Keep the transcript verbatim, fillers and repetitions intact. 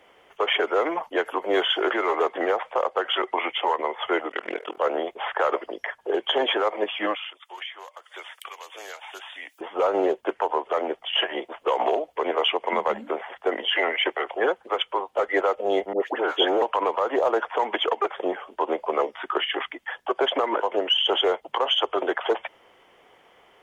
sto siedem, jak również Biuro Rady Miasta, a także użyczyła nam swojego gabinetu pani skarbnik. Część radnych już zgłosiła akces prowadzenia sesji zdalnie, typowo zdalnie, czyli z domu, ponieważ opanowali ten system i czują się pewnie, zaś pozostali radni nie, nie opanowali, ale chcą być obecni w budynku na ulicy Kościuszki. To też nam, powiem szczerze, upraszcza pewne kwestie